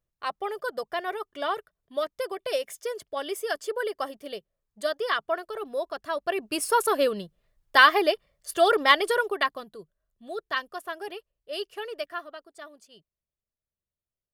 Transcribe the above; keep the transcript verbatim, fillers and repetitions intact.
ଆପଣଙ୍କ ଦୋକାନର କ୍ଲର୍କ ମତେ ଗୋଟେ ଏକ୍ସଚେଞ୍ଜ୍ ପଲିସି ଅଛି ବୋଲି କହିଥିଲେ । ଯଦି ଆପଣଙ୍କର ମୋ' କଥା ଉପରେ ବିଶ୍ଵାସ ହେଉନି, ତା'ହେଲେ ଷ୍ଟୋର୍ ମ୍ୟାନେଜରଙ୍କୁ ଡାକନ୍ତୁ । ମୁଁ ତାଙ୍କ ସାଙ୍ଗରେ ଏଇକ୍ଷଣି ଦେଖା ହବାକୁ ଚାହୁଁଛି ।